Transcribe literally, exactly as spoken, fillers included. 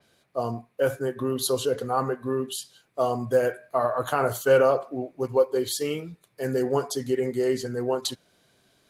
um, ethnic groups, socioeconomic groups um, that are, are kind of fed up w with what they've seen, and they want to get engaged and they want to